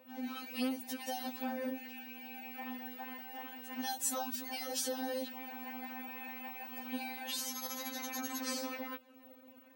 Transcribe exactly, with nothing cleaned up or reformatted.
That song from the other side. Here's